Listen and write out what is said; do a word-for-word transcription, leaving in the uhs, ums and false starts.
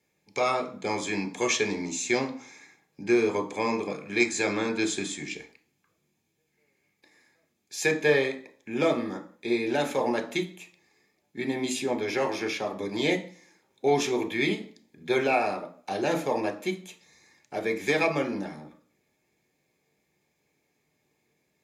pas dans une prochaine émission de reprendre l'examen de ce sujet. C'était L'homme et l'informatique, une émission de Georges Charbonnier, aujourd'hui de l'art à l'informatique avec Vera Molnar.